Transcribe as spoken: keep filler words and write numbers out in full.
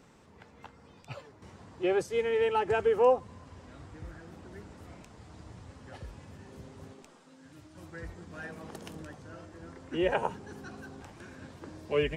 You ever seen anything like that before? Yeah. Well, you can